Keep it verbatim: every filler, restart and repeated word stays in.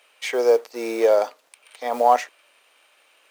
Make sure that the uh, cam washer